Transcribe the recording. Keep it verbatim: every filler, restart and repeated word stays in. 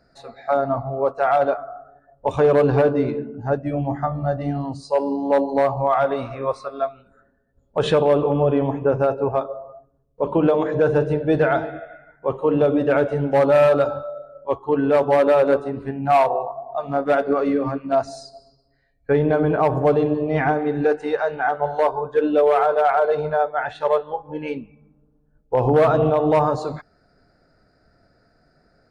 سبحانه وتعالى، وخير الهدي هدي محمد صلى الله عليه وسلم، وشر الأمور محدثاتها، وكل محدثة بدعة، وكل بدعة ضلالة، وكل ضلالة في النار. أما بعد، أيها الناس، فإن من أفضل النعم التي أنعم الله جل وعلا علينا معشر المؤمنين، وهو أن الله سبحانه